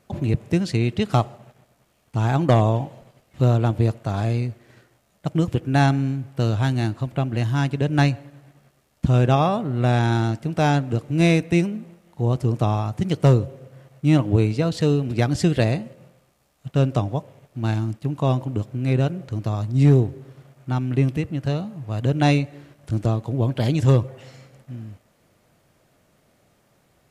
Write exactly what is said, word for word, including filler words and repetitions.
tốt nghiệp tiến sĩ triết học tại Ấn Độ, vừa làm việc tại đất nước Việt Nam từ hai nghìn không trăm lẻ hai cho đến nay. Thời đó là chúng ta được nghe tiếng của Thượng tọa Thích Nhật Từ như là vị giáo sư, một giảng sư trẻ trên toàn quốc, mà chúng con cũng được nghe đến Thượng tọa nhiều năm liên tiếp như thế, và đến nay Thượng tọa cũng vẫn trẻ như thường.